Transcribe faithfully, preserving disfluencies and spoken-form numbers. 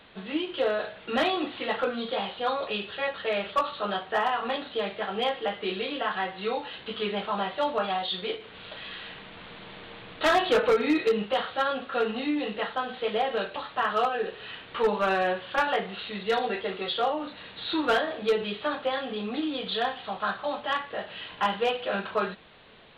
dit que même si la communication est très très forte sur notre Terre, même si Internet, la télé, la radio, puis que les informations voyagent vite, tant qu'il n'y a pas eu une personne connue, une personne célèbre, un porte-parole pour euh, faire la diffusion de quelque chose, souvent il y a des centaines, des milliers de gens qui sont en contact avec un produit.